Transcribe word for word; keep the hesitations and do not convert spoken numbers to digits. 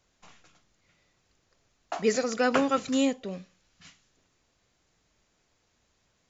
без разговоров нету